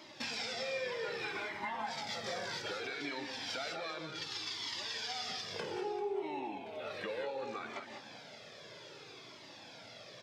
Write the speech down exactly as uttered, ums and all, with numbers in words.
Go Daniel, day one. Ooh, go on mate.